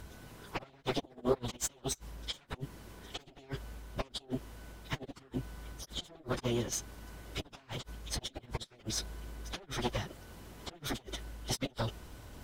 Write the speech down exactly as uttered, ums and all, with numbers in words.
Day is. People died so she could have those freedoms. Don't ever forget that. Don't ever forget it. It's beautiful.